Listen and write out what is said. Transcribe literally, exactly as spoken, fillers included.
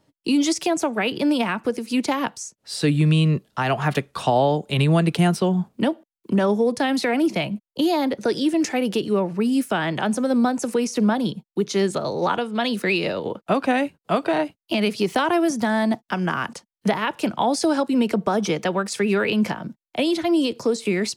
You can just cancel right in the app with a few taps. So you mean I don't have to call anyone to cancel? Nope. No hold times or anything. And they'll even try to get you a refund on some of the months of wasted money, which is a lot of money for you. Okay, okay. And if you thought I was done, I'm not. The app can also help you make a budget that works for your income. Anytime you get close to your